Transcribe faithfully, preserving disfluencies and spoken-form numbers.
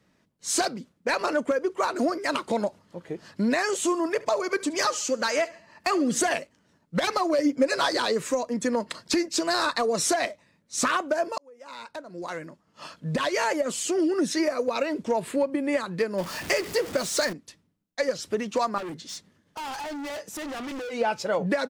sabi be ma no kra bi kra ne ho nya na kono okay nanso no nipa we betumi asodaye ehun se be ma we me ne na ya yefro nti no chinchina e wo se sa be ma we ya e na mo ware no daye ye so hunu se ye ware nkrofo bi ne ade no eighty percent e spiritual marriages ah enye se nyame na yi a kire o